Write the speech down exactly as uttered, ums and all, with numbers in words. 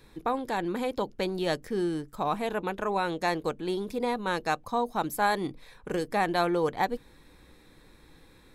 ป้องกันไม่ให้ตกเป็นเหยื่อคือขอให้ระมัดระวังการกดลิงก์ที่แนบมากับข้อความสั้นหรือการดาวน์โหลดแอปพลิเคชัน